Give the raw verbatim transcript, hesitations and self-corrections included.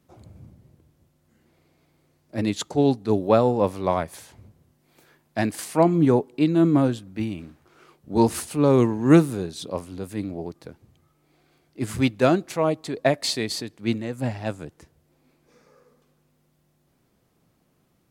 And it's called the well of life. And from your innermost being will flow rivers of living water. If we don't try to access it, we never have it.